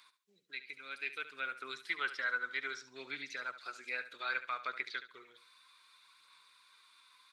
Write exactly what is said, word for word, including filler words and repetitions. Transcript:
लेकिन वो देखो तुम्हारा दोस्त ही बचा रहा था, फिर उस वो भी बेचारा फंस गया तुम्हारे पापा के चक्कर में।